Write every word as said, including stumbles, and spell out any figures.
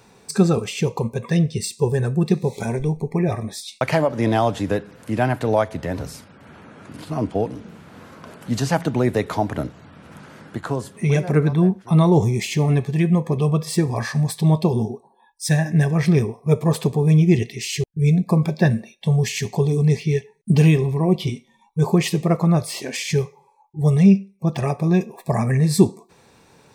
сказав, що компетентність повинна бути попереду популярності. I came up with the analogy that you don't have to like your dentist. It's not important. You just have to believe they're competent. Because я приведу аналогію, що не потрібно подобатися вашому стоматологу. Це не важливо. Ви просто повинні вірити, що він компетентний, тому що коли у них є дріл в роті, ви хочете переконатися, що вони потрапили в правильний зуб.